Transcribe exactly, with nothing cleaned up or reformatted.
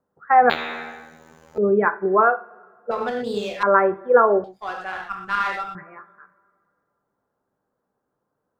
แค่แบบเอออยากรู้ว่าแล้วมันมีอะไรที่เราพอจะทำได้บ้างไหมอะ